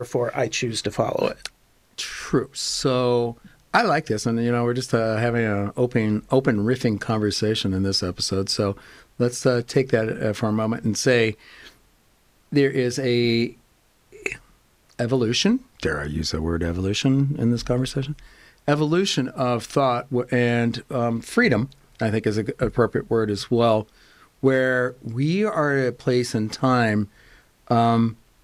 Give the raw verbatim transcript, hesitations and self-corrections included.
before I choose to follow it. True. So I like this, and you know, we're just uh, having an open, open riffing conversation in this episode. So let's uh, take that uh, for a moment and say there is a evolution. Dare I use the word evolution in this conversation? Evolution of thought and um, freedom, I think, is an appropriate word as well, where we are at a place in time um,